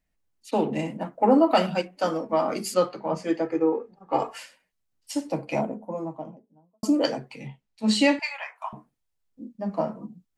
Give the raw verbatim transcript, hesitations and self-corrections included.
そうね。なんかコロナ禍に入ったのがいつだったか忘れたけど、なんか、いつだったっけあれ、コロナ禍に入ったの何月ぐらいだっけ年明けぐらいか。なんか、